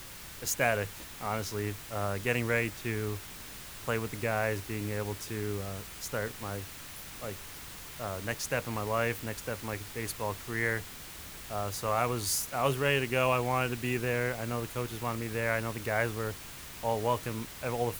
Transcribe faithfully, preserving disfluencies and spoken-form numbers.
ecstatic, honestly. Uh, getting ready to play with the guys, being able to uh, start my like uh, next step in my life, next step in my baseball career. Uh, so I was I was ready to go. I wanted to be there. I know the coaches wanted me there. I know the guys were all welcome. All the